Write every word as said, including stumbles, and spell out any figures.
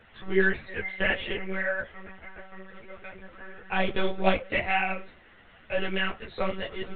weird obsession where I don't like to have an amount of sun that isn't